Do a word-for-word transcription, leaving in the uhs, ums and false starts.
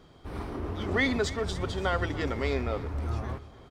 You reading the scriptures, but you're not really getting the meaning of it.